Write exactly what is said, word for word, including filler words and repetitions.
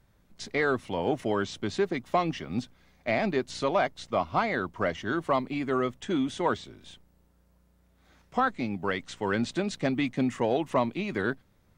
airflow for specific functions, and it selects the higher pressure from either of two sources. Parking brakes, for instance, can be controlled from either